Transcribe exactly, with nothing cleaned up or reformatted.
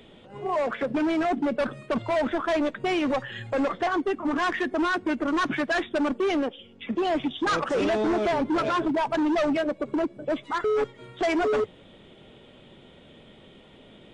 Чтобы минут мы такого шухай никто его, но сам ты кому раньше томаты, трунапши, так что Мартин, что я шнапка, или это мы там, мы даже я поняла, я на кухне, что шнапка, что я